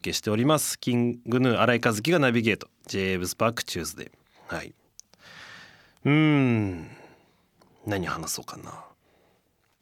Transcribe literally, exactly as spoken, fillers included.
けしております。キングヌー新井和樹がナビゲート ジェー エブスパークチューズデー。はい、うーん何話そうかな。